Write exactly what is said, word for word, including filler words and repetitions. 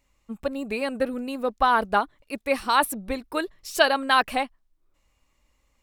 Company ਦੇ ਅੰਦਰੂਨੀ ਵਪਾਰ ਦਾ ਇਤਿਹਾਸ ਬਿਲਕੁਲ ਸ਼ਰਮਨਾਕ ਹੈ।